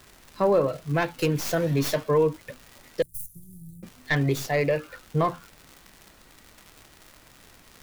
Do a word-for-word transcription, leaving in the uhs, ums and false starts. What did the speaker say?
However, McKimson disapproved the scheme and decided not